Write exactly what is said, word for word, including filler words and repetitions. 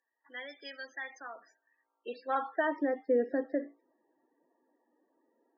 many different side talks, each one personal to certain